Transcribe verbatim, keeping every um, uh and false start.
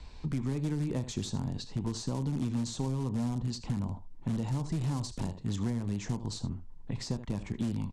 Be regularly exercised. He will seldom even soil around his kennel, and a healthy house pet is rarely troublesome, except after eating.